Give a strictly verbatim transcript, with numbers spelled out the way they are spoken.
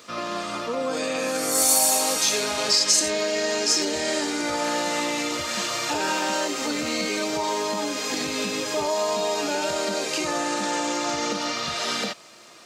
We're all just tears in rain, and we won't be born again.